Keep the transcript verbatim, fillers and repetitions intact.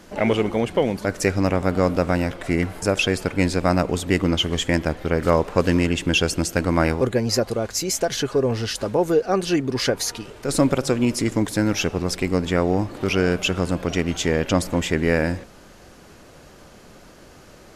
A możemy komuś pomóc. Akcja honorowego oddawania krwi zawsze jest organizowana u zbiegu naszego święta, którego obchody mieliśmy szesnastego maja. Organizator akcji, starszy chorąży sztabowy Andrzej Bruszewski. To są pracownicy i funkcjonariusze podlaskiego oddziału, którzy przychodzą podzielić się cząstką siebie